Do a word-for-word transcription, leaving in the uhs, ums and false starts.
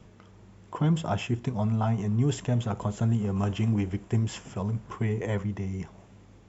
Crimes are shifting online and new scams are constantly emerging with victims falling prey every day